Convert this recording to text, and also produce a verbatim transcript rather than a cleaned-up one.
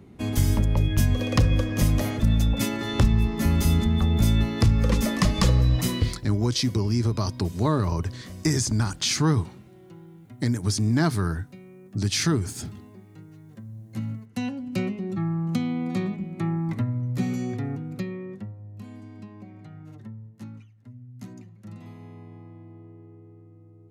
And what you believe about the world is not true. And it was never the truth.